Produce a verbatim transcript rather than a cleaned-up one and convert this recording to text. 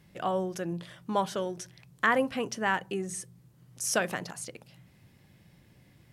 old and mottled. Adding paint to that is so fantastic.